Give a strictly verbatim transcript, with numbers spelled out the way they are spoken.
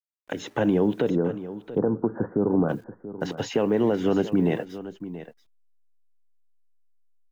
A Hispània Ulterior eren possessió romana, especialment les zones mineres.